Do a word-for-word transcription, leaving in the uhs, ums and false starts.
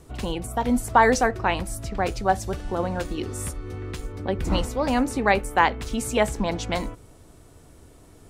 needs that inspires our clients to write to us with glowing reviews. Like Denise Williams, who writes that T C S management